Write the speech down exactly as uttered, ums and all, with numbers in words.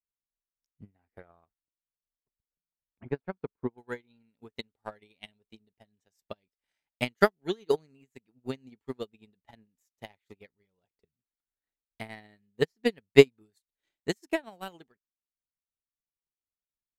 knock it off. Because Trump's approval rating within party and with the independents has spiked. And Trump really only needs to win the approval of the independents to actually get reelected. And this has been a big boost. This has gotten a lot of liber-